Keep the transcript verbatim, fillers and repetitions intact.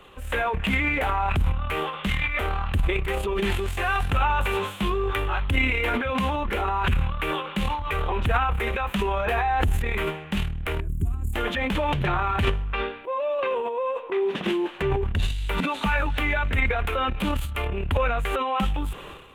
Céu guia, quem tem sorriso se abraça. Aqui é meu lugar, onde a vida floresce, fácil de encontrar. Oh, oh, oh, oh. No bairro que abriga tantos, um coração a